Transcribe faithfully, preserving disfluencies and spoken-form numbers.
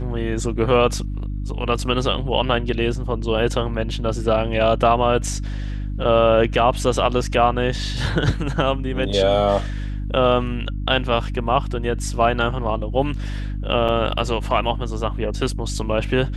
irgendwie so gehört, so, oder zumindest irgendwo online gelesen von so älteren Menschen, dass sie sagen, ja, damals äh, gab es das alles gar nicht. Haben die Menschen ja. ähm, einfach gemacht und jetzt weinen einfach nur alle rum. Äh, also vor allem auch mit so Sachen wie Autismus zum Beispiel.